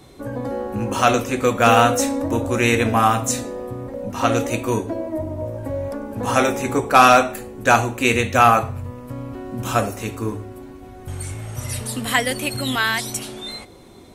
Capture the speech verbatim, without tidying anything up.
ভালো থেকো গাছ পুকুরের মাছ, ভালো থেকো। ভালো থেকো কাক ডাহুকের ডাক, ভালো থেকো। ভালো থেকো মাঠ,